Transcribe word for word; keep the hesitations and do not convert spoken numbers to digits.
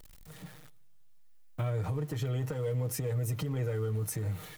A hovoríte, že lietajú emócie. Medzi kým lietajú emócie?